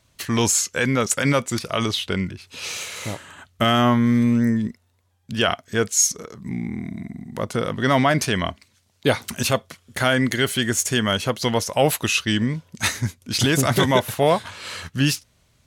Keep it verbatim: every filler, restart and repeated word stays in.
plus ändert, es ändert sich alles ständig. Ja, ähm, ja jetzt, ähm, warte, genau, mein Thema. Ja. Ich habe kein griffiges Thema. Ich habe sowas aufgeschrieben. Ich lese einfach mal vor, wie ich